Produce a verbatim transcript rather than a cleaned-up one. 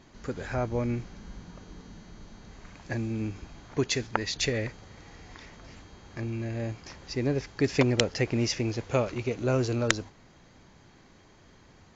put the hub on and butcher this chair. And uh, see, another good thing about taking these things apart, you get loads and loads of